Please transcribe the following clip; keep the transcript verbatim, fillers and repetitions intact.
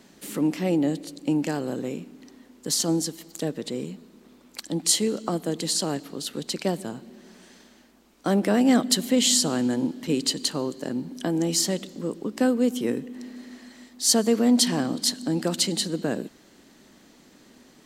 from Cana in Galilee, the sons of Zebedee, and two other disciples were together. "I'm going out to fish, Simon," Peter told them, and they said, we'll, we'll go with you. So they went out and got into the boat.